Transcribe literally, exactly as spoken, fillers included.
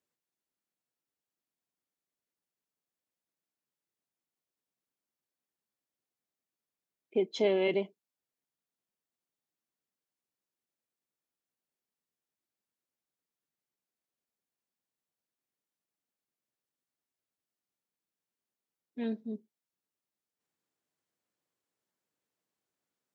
Qué chévere. Ujú.